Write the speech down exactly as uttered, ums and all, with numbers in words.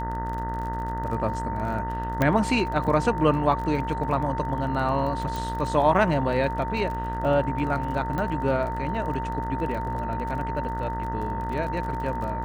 Satu tahun setengah. Memang sih aku rasa belum waktu yang cukup lama untuk mengenal ses- seseorang ya Mbak ya. Tapi ya eh, dibilang nggak kenal juga kayaknya udah cukup juga deh aku mengenalnya karena kita dekat gitu. Dia dia kerja Mbak